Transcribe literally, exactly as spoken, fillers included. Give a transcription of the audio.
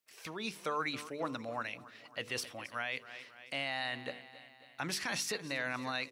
three thirty, four in the morning at this point, right? And I'm just kind of sitting there and I'm like,